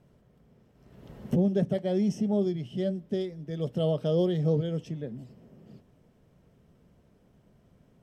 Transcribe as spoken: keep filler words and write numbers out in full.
Fue un destacadísimo dirigente de los trabajadores y obreros chilenos.